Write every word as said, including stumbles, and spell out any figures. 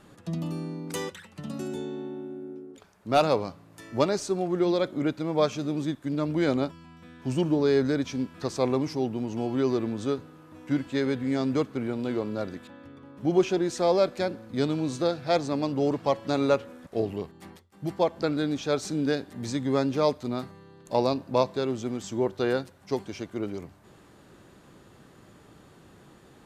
Merhaba. Vanessa Mobilya olarak üretime başladığımız ilk günden bu yana huzur dolu evler için tasarlamış olduğumuz mobilyalarımızı Türkiye ve dünyanın dört bir yanına gönderdik. Bu başarıyı sağlarken yanımızda her zaman doğru partnerler oldu. Bu partnerlerin içerisinde bizi güvence altına alan Bahtiyar Özdemir Sigorta'ya çok teşekkür ediyorum.